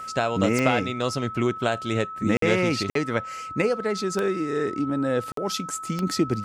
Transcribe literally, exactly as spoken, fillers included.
Ist der, der nee. das Bein noch so mit Blutblättchen hat? Nee, stell dir, nee, aber der war ja so in einem Forschungsteam über